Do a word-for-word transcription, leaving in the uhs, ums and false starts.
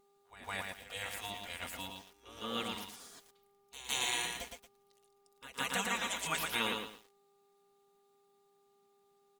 with beautiful, beautiful poodles. And I don't know which one will